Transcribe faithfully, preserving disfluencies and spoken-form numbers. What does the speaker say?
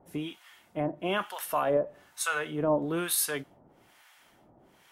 feet and amplify it so that you don't lose signal.